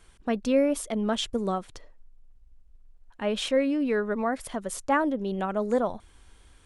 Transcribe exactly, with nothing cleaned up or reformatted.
My dearest and much beloved, I assure you your remarks have astounded me not a little.